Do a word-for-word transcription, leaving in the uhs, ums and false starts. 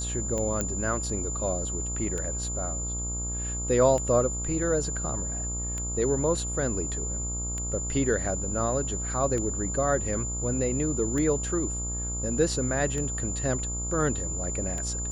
should go on denouncing the cause which Peter had espoused. They all thought of Peter as a comrade. They were most friendly to him. But Peter had the knowledge of how they would regard him when they knew the real truth, and this imagined contempt burned him like an acid.